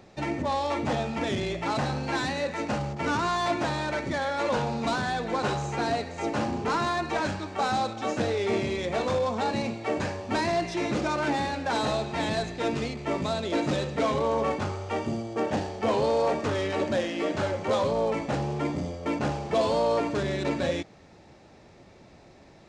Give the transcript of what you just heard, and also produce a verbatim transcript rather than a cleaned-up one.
Walking day of the night, I met a girl, oh my, what a sight. I'm just about to say hello, honey. Man, she got her hand out, asking me for money. I said, go, go, pretty baby, go, go, pretty baby.